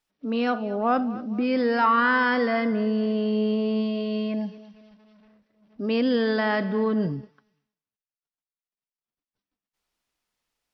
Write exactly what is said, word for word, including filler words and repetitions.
من رب العالمين من لدن